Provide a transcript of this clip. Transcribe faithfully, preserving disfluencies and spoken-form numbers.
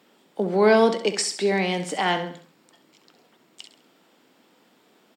world experience and